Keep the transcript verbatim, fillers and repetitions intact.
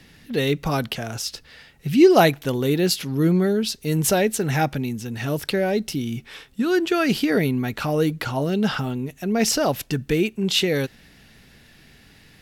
Today podcast. If you like the latest rumors, insights, and happenings in healthcare I T, you'll enjoy hearing my colleague Colin Hung and myself debate and share